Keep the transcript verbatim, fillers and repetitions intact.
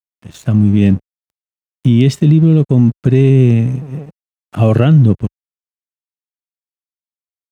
Está muy bien. Y este libro lo compré ahorrando.